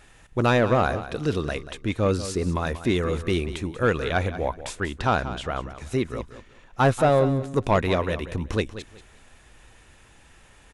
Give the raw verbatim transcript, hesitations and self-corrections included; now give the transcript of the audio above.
When I arrived, a little late, because in my fear of being too early I had walked three times round the cathedral, I found the party already complete.